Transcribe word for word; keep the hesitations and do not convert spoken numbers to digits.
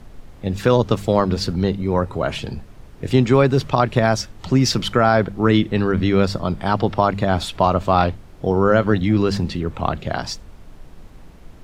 and fill out the form to submit your question. If you enjoyed this podcast, please subscribe, rate, and review us on Apple Podcasts, Spotify, or wherever you listen to your podcast.